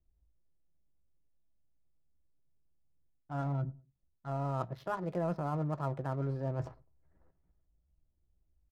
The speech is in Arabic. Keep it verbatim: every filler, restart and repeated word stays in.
اه اه اشرح لي كده مثلا، عامل مطعم كده عامله ازاي مثلا؟